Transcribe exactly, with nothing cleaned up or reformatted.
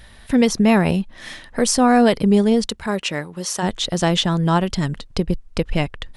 For Miss Mary, her sorrow at Emilia's departure was such as I shall not attempt to depict.